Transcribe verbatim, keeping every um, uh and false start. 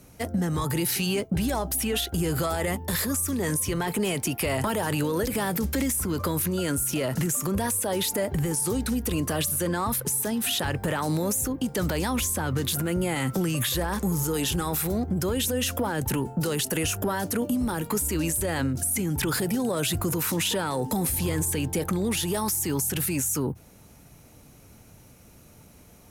mamografia, biópsias e agora ressonância magnética. Horário alargado para sua conveniência. De segunda a sexta, das oito e trinta às dezanove, sem fechar para almoço e também aos sábados de manhã. Ligue já o dois nove um, dois dois quatro, dois três quatro e marque o seu exame. Centro Radiológico do Funchal. Confiança e tecnologia ao seu serviço.